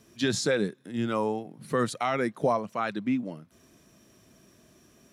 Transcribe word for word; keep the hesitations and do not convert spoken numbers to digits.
just said it, you know, first, are they qualified to be one?